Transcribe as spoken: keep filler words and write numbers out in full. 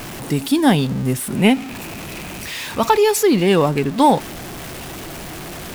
できないんですね。わかりやすい例を挙げると、